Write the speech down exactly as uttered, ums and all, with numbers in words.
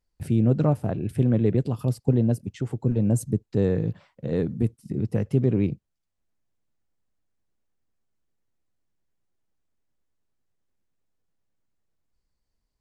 في ندرة، فالفيلم اللي بيطلع خلاص كل الناس بتشوفه، كل الناس بت بت بتعتبر بيه.